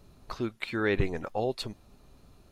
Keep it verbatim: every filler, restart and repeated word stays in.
include curating an all-to